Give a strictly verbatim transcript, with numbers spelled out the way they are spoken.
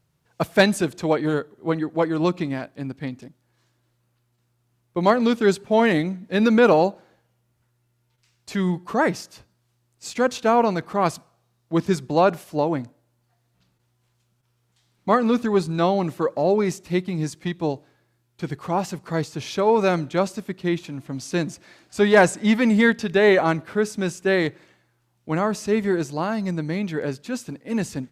offensive to what you're, when you're, what you're looking at in the painting. But Martin Luther is pointing in the middle to Christ, stretched out on the cross with his blood flowing. Martin Luther was known for always taking his people to the cross of Christ to show them justification from sins. So yes, even here today on Christmas Day, when our Savior is lying in the manger as just an innocent